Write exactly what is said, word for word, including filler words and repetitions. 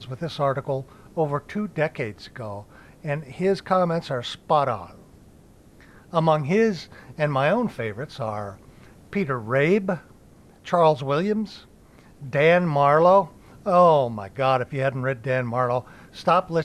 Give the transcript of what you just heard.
with this article over two decades ago, and his comments are spot on. Among his and my own favorites are Peter Rabe, Charles Williams, Dan Marlowe. Oh my God, if you hadn't read Dan Marlowe, stop listening.